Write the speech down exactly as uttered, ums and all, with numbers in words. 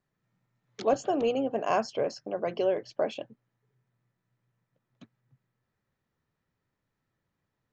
What's the meaning of an asterisk in a regular expression?